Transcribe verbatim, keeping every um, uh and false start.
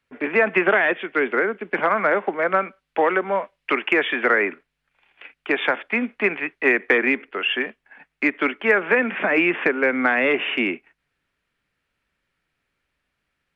επειδή αντιδρά έτσι το Ισραήλ, ότι πιθανόν να έχουμε έναν πόλεμο Τουρκίας-Ισραήλ. Και σε αυτήν την ε, περίπτωση η Τουρκία δεν θα ήθελε να έχει